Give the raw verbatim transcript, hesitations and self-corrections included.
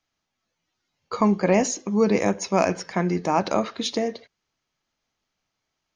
Kongress wurde er zwar als Kandidat aufgestellt.